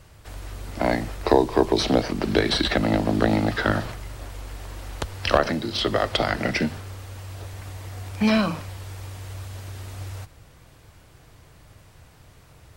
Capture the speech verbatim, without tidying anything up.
I called Corporal Smith at the base. He's coming over and bringing the car. Oh, I think it's about time, don't you? No.